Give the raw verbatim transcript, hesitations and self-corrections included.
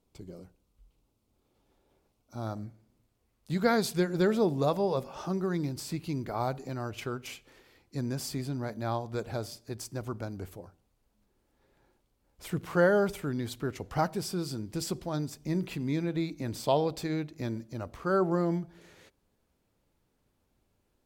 together. Um, you guys, there, there's a level of hungering and seeking God in our church in this season right now that has, it's never been before. Through prayer, through new spiritual practices and disciplines, in community, in solitude, in, in a prayer room,